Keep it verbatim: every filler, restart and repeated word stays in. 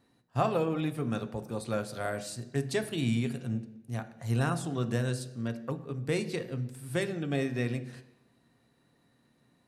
Hallo lieve Metal Podcast luisteraars, Jeffrey hier. Een, ja, helaas zonder Dennis met ook een beetje een vervelende mededeling.